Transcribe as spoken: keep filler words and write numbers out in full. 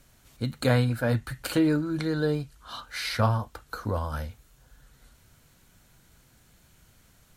It gave a peculiarly sharp cry.